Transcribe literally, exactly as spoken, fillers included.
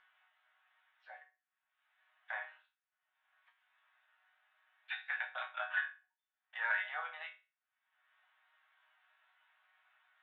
はい。はい。いや、異様にね、